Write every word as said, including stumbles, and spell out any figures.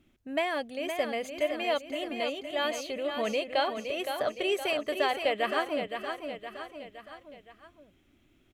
मैं अगले सेमेस्टर में अपनी नई क्लास शुरू होने का बेसब्री से इंतजार कर रहा हूँ।